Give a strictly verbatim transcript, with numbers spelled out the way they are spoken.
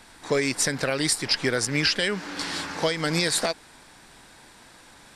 koji centralistički razmišljaju, kojima nije stalo